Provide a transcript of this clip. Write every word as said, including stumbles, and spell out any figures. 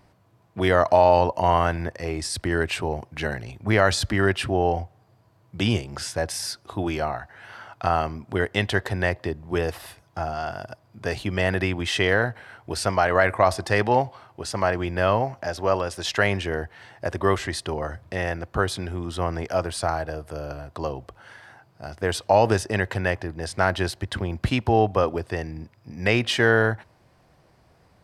we are all on a spiritual journey. We are spiritual beings. That's who we are. Um, we're interconnected with uh, the humanity we share with somebody right across the table, with somebody we know, as well as the stranger at the grocery store and the person who's on the other side of the globe. Uh, there's all this interconnectedness, not just between people, but within nature.